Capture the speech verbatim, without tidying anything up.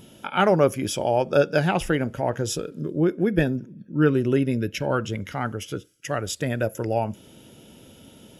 I don't know if you saw the, the House Freedom Caucus. Uh, we, we've been really leading the charge in Congress to try to stand up for law enforcement.